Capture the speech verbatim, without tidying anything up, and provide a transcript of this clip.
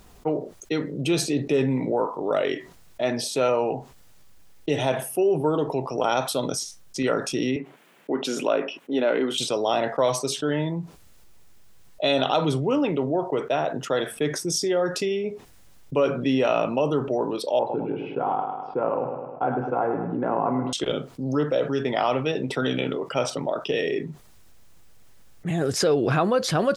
it just, it didn't work right. And so it had full vertical collapse on the C R T, which is like, you know, it was just a line across the screen. And I was willing to work with that and try to fix the C R T, but the uh, motherboard was also just shot. So I decided, you know, I'm just going to rip everything out of it and turn it into a custom arcade. Man, so how much how much